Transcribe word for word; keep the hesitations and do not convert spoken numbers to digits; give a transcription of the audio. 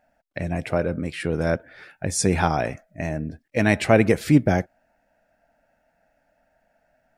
And I try to make sure that I say hi and, and I try to get feedback.